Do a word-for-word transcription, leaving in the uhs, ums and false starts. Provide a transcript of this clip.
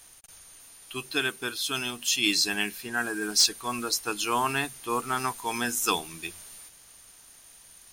Tutte le persone uccise nel finale della seconda stagione tornano come zombie.